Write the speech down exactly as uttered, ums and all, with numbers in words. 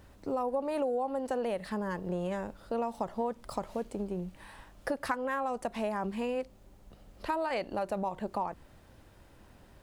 เราก็ไม่รู้ว่ามันจะเลทขนาดนี้อ่ะคือเราขอโทษขอโทษจริงๆคือครั้งหน้าเราจะพยายามให้ถ้าเลทเราจะบอกเธอก่อน